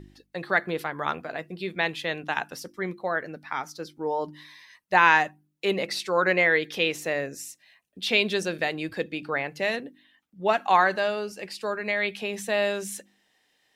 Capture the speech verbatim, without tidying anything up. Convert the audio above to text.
and correct me if I'm wrong, but I think you've mentioned that the Supreme Court in the past has ruled that in extraordinary cases, changes of venue could be granted. What are those extraordinary cases?